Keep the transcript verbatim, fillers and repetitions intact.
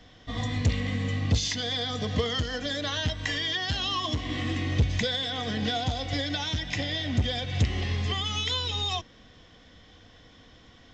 Share the burden I feel. There ain't nothing I can get.